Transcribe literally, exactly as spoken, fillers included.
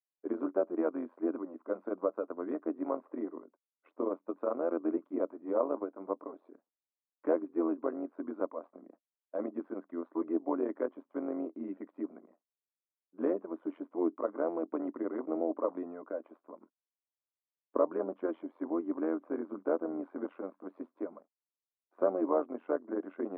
Результаты ряда исследований в конце двадцатого века демонстрируют, что стационары далеки от идеала в этом вопросе. Как сделать больницы безопасными, а медицинские услуги более качественными и эффективными? Для этого существуют программы по непрерывному управлению качеством. Проблемы чаще всего являются результатом несовершенства системы. Самый важный шаг для решения